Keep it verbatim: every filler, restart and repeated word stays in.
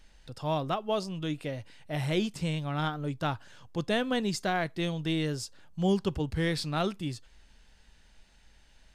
at all. That wasn't like a, a hate thing or anything like that. But then when he started doing these multiple personalities,